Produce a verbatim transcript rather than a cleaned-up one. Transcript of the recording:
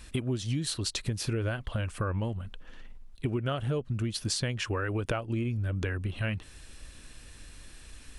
It was useless to consider that plan for a moment. It would not help them to reach the sanctuary without leading them there behind.